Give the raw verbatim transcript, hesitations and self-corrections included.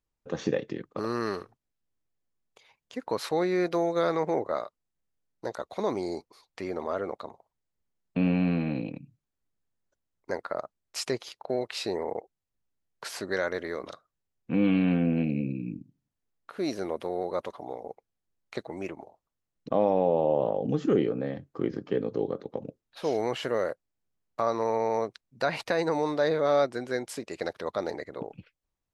方次第というか。うん。結構そういう動画の方が、なんか好みっていうのもあるのかも。うーん。なんか知的好奇心をくすぐられるような。うーん。クイズの動画とかも結構見るもん。ああ、面白いよね。クイズ系の動画とかも。そう、面白い。あのー大体の問題は全然ついていけなくてわかんないんだけど、